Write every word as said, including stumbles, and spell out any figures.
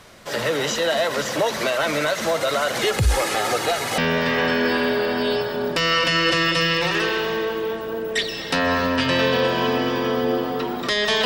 The heaviest shit I ever smoked, man. I mean, I smoked a lot of shit before, man. What's that?